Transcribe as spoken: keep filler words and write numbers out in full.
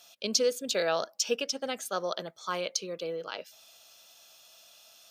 into this material, take it to the next level, and apply it to your daily life.